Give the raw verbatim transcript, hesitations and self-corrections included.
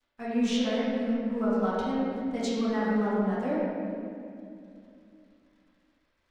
Are you sure, you who have loved him, that you will never love another?